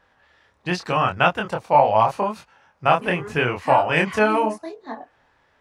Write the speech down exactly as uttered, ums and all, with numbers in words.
Just gone. Nothing to fall off of. Nothing yeah. to fall How, into. How do you explain that?